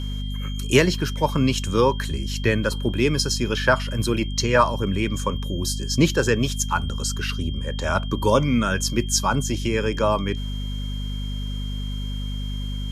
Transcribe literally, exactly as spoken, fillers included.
Ehrlich gesprochen nicht wirklich, denn das Problem ist, dass die Recherche ein Solitär auch im Leben von Proust ist. Nicht, dass er nichts anderes geschrieben hätte. Er hat begonnen als Mitzwanzigjähriger mit